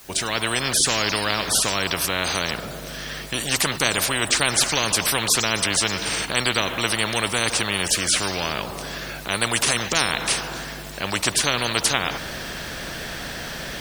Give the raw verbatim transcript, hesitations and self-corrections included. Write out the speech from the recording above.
water, either inside or outside of their home. You can bet if we were transplanted from St Andrews and ended up living in one of their communities for a while, and then we came back and we could turn on the tap,